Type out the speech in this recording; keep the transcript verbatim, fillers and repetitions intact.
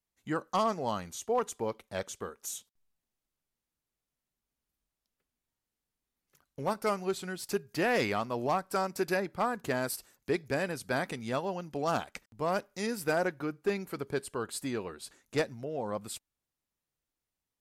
your online sportsbook experts. Locked On listeners, today on the Locked On Today podcast, Big Ben is back in yellow and black. But is that a good thing for the Pittsburgh Steelers? Get more of the